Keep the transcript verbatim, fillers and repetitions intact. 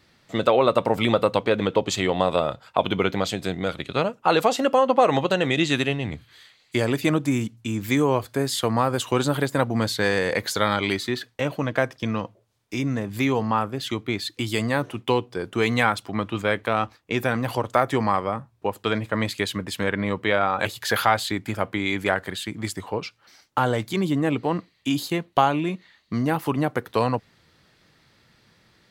με τα, όλα τα προβλήματα τα οποία αντιμετώπισε η ομάδα από την προετοιμασία της μέχρι και τώρα. Αλλά η φάση είναι πάνω να το πάρουμε. Οπότε ναι, μυρίζει η Ρενίνη. Η αλήθεια είναι ότι οι δύο αυτές ομάδες, χωρίς να χρειάζεται να μπούμε σε έξτρα αναλύσεις, έχουν κάτι κοινό. Είναι δύο ομάδες οι οποίες η γενιά του τότε, του εννιά, ας πούμε, του δέκα, ήταν μια χορτάτη ομάδα, που αυτό δεν έχει καμία σχέση με τη σημερινή, η οποία έχει ξεχάσει τι θα πει η διάκριση, δυστυχώς. Αλλά εκείνη η γενιά λοιπόν είχε πάλι μια φουρνιά παικτών.